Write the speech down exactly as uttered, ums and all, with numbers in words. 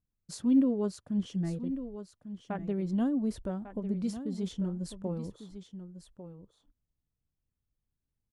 The swindle was consummated, swindle was consummated, but there is no whisper of the disposition, no of, the spoils. of the disposition of the spoils.